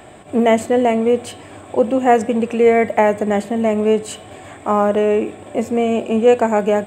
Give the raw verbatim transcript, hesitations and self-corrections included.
national language Urdu has been declared as the national language और इसमें यह कहा गया